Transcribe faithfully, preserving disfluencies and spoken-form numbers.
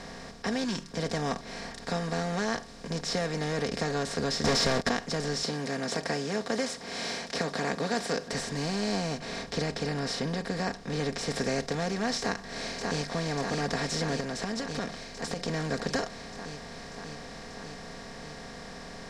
雨に濡れても。こんばんは。日曜日の夜いかがお過ごしでしょうか。ジャズシンガーの酒井陽子です。今日からごがつですね。キラキラの新緑が見れる季節がやってまいりました。えー、今夜もこの後はちじまでのさんじゅっぷん、素敵な音楽と